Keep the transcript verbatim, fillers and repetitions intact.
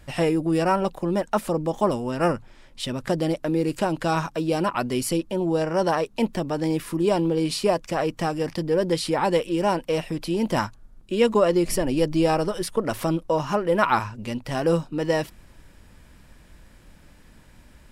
waxay ugu yaraan la kulmeen afar boqol oo weerar shabakadani Ameerikaanka ah ayaana cadaysay in weerarada ay inta badan fuliyaan maleeshiyaadka ay taageerto dowladda Shiicada Iiraan ee Xuutiyiinta iyagoo adeegsanaya diyaarado isku dhafan oo hal dhinac ah gantaalo madaaf